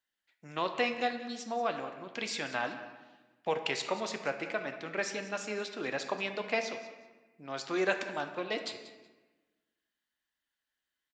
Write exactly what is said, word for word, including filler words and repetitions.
no tenga el mismo valor nutricional, porque es como si prácticamente un recién nacido estuvieras comiendo queso, no estuviera tomando leche.